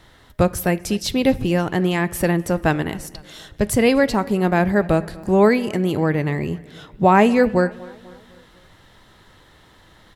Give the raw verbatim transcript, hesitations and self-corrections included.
Books like Teach Me to Feel and The Accidental Feminist. But today we're talking about her book, Glory in the Ordinary, Why Your Work